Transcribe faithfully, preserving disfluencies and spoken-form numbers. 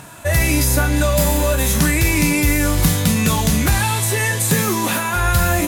I know what is real. No mountain too high,